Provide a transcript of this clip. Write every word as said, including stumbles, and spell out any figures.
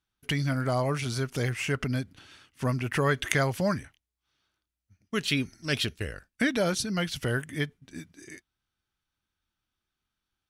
fifteen hundred dollars as if they're shipping it from Detroit to California. Which he makes it fair. It does. It makes it fair. It, it, it